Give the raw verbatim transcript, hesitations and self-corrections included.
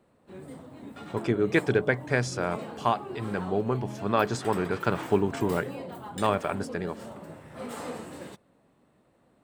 Okay, we'll get to the backtest uh, part in a moment, but for now I just want to just kind of follow through, right? Now I have an understanding of